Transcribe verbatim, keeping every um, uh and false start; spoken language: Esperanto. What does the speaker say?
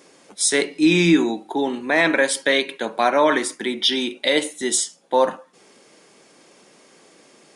Se iu kun memrespekto parolis pri ĝi, estis por